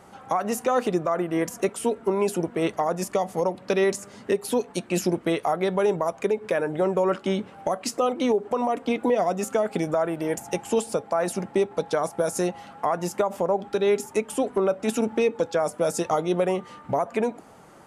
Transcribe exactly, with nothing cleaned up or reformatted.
आज इसका खरीदारी रेट्स एक सौ उन्नीस रुपये, आज इसका फरोख्त रेट्स एक सौ इक्कीस रुपये। आगे बढ़ें, बात करें कैनेडियन डॉलर की। पाकिस्तान की ओपन मार्केट में आज इसका खरीदारी रेट्स एक सौ सत्ताईस रुपये पचास पैसे, आज इसका फरोख्त रेट्स एक सौ उनतीस रुपये पचास पैसे। आगे बढ़ें, बात करें